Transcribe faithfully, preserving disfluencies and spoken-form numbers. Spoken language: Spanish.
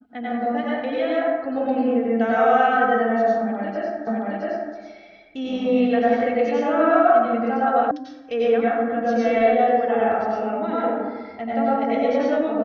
Entonces ella como que intentaba detener esas muertes, muertes y la gente que salvaba empezaba ella, como si a ella le fuera a pasar algo malo. Entonces ella salvó